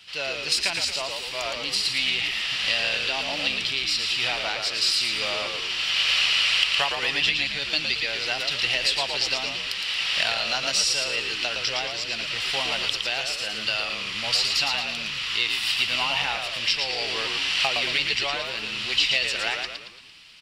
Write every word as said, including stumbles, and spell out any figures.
Uh, this kind of stuff uh, needs to be uh, done only in case if you have access to uh, proper imaging equipment, because after the head swap is done, uh, not necessarily that our drive is going to perform at its best, and um, most of the time, if you do not have control over how you read the drive and which heads are active,